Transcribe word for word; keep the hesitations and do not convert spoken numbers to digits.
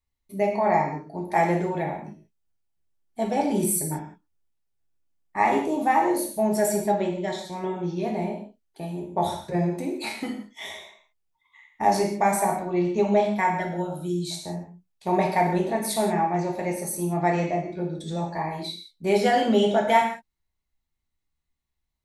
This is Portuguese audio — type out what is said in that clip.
decorado com talha dourada. É belíssima. Aí tem vários pontos assim também de gastronomia, né? Que é importante a gente passar por ele. Tem o Mercado da Boa Vista, que é um mercado bem tradicional, mas oferece assim uma variedade de produtos locais, desde alimento até